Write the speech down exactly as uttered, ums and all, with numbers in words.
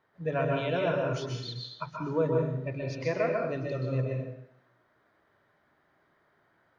de la riera d'Arbúcies, afluent per l'esquerra del Tordera.